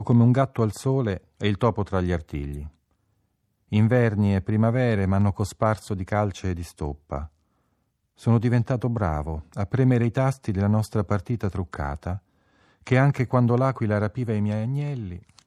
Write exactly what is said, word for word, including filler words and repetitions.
come un gatto al sole e il topo tra gli artigli. Inverni e primavere m'hanno cosparso di calce e di stoppa. Sono diventato bravo a premere i tasti della nostra partita truccata, che anche quando l'aquila rapiva i miei agnelli